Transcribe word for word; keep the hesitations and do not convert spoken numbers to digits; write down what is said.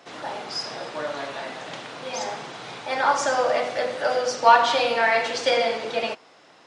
claims of borderline diabetic. Yeah, and also if, if those watching are interested in getting